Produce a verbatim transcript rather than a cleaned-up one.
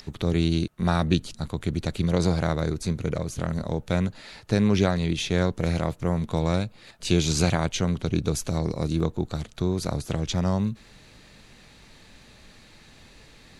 ktorý má byť ako keby takým rozohrávajúcim pred Australian Open. Ten mu žiaľ nevyšiel, prehral v prvom kole, tiež s hráčom, ktorý dostal divokú kartu, s Austrálčanom.